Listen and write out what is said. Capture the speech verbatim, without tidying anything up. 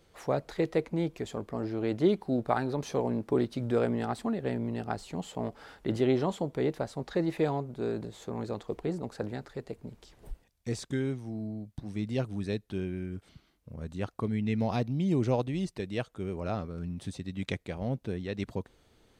fois très techniques sur le plan juridique, où par exemple sur une politique de rémunération, les rémunérations sont, les dirigeants sont payés de façon très différente de, de, selon les entreprises, donc ça devient très technique. Est-ce que vous pouvez dire que vous êtes, euh, on va dire, communément admis aujourd'hui, c'est-à-dire que voilà, une société du C A C quarante, il y a des pro-